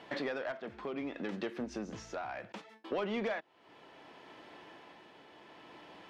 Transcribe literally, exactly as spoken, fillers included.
together after putting their differences aside. What do you guys